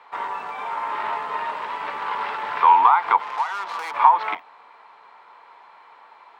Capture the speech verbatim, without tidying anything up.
The lack of fire-safe housekeeping.